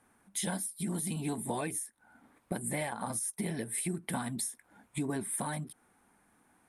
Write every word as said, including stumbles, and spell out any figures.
just using your voice, but there are still a few times you will find